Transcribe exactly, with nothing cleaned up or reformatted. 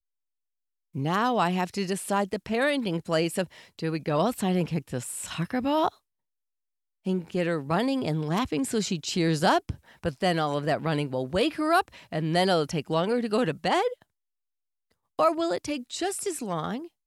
Now I have to decide the parenting place of, do we go outside and kick the soccer ball and get her running and laughing so she cheers up, but then all of that running will wake her up and then it'll take longer to go to bed? Or will it take just as long